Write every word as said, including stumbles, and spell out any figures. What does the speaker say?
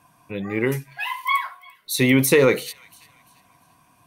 and neuter. So you would say like